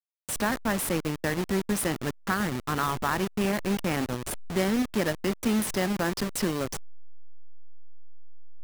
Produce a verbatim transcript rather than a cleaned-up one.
Start by saving thirty-three percent with time on all body care and candles. Then, get a fifteen stem bunch of tulips.